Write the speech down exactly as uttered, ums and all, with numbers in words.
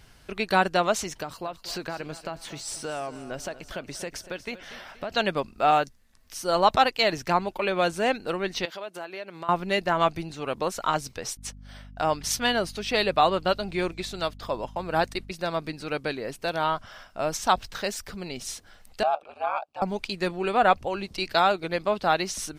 Თურქი გარდავას ის გახლავთ გარემოს დაცვის საკითხების ექსპერტი. ბატონებო, ლაპარაკი არის გამოკვლევაზე, რომელიც შეეხება ძალიან მავნე დამაბინძურებელს აზბესტს. მსმენელს თუ შეიძლება ალბათ ბატონ გიორგის უნდა ვთხოვო, ხომ, რა ტიპის დამაბინძურებელია ეს და რა საფრთხეს ქმნის და რა დამოკიდებულება, რა პოლიტიკა გნებავთ არის